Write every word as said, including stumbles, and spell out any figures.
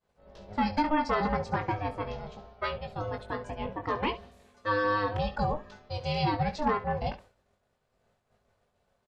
So ఇద్దరు కూడా చాలా మంచి వంటలు చేస్తారు ఈరోజు. Thank you so much once again for coming. మీకు ఇది ఎవరొచ్చి వాడుతుంటే